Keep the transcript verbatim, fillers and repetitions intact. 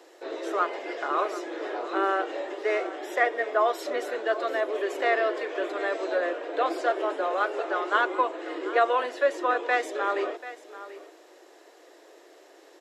članke haos. Gde sednem da osmislim da to ne bude stereotip, da to ne bude dosadno, da ovako, da onako. Ja volim sve svoje pesme, ali